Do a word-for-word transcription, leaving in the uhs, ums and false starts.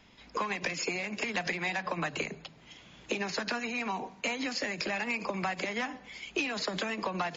con el presidente y la primera combatiente. Y nosotros dijimos, ellos se declaran en combate allá y nosotros en combate